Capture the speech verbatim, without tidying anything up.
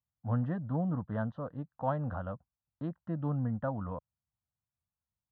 म्हणजे दोन रुपयांचो एक कॉयन घालप, एक ते दोन मिनटां उलोवप.